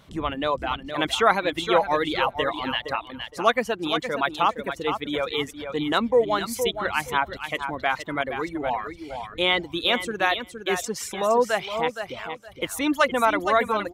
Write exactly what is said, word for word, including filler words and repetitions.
you want to know about, and I'm sure I have a video already out there on that topic. So like I said in the intro, my topic of today's video is the number one secret I have to catch more bass no matter where you are. And the answer to that is to slow the heck down. It seems like no matter where I go on the